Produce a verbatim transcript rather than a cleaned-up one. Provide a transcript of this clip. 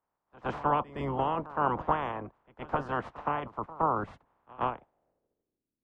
disrupt the long-term plan because they're tied for first. Uh,